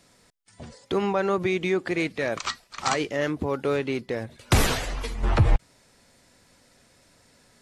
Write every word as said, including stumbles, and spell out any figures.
तुम बनो video creator, I am photo editor.